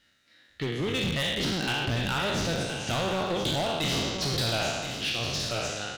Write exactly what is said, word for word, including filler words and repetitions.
Gewöhne dich endlich an, deinen Arbeitsplatz sauber und ordentlich zu hinterlassen. Schnauze fassen.